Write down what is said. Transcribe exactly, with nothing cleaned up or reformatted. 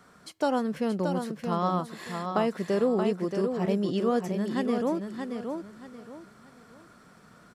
싶다라는 표현 너무 좋다. 너무 좋다. 말 그대로 우리 말 모두 그대로 바람이 우리 이루어지는 한 해로, 한 해로